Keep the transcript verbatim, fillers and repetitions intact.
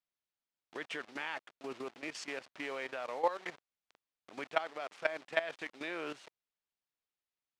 Richard Mack was with me, C S P O A dot org, and we talked about fantastic news